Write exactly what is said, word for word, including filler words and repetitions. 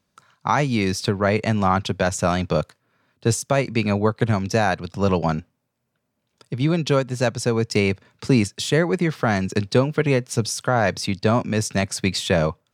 I used to write and launch a best-selling book, despite being a work-at-home dad with a little one. If you enjoyed this episode with Dave, please share it with your friends and don't forget to subscribe so you don't miss next week's show.